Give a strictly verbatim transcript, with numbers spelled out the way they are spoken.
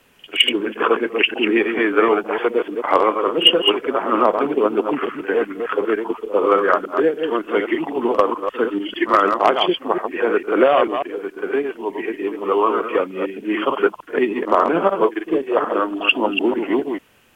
شنو الانتخابات باش تكون هي ضرورة الانتخابات الحرارة برشا، ولكن احنا نعتقد أن كل في هذه الانتخابات كل على البلاد ونساكن كل الاقتصاد الاجتماعي ما عادش يسمح بهذا التلاعب وبهذا التدايس وبهذه الملونات يعني اللي فقدت أي معناها، وبالتالي احنا مش نقول اليوم